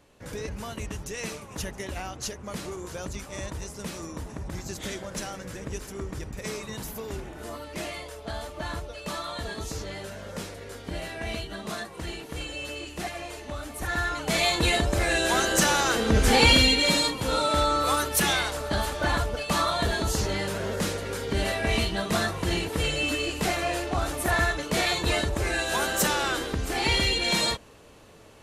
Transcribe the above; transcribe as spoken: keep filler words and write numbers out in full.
Big money today, check it out, check my groove. L G N is the move. You just pay one time and then you're through. You're paid in full. Forget about the ownership. There ain't no monthly fee. Pay one time and then you're through. One time, you're paid in full. One time, about the ownership. There ain't no monthly fee. Pay one time and then you're through. One time, paid in.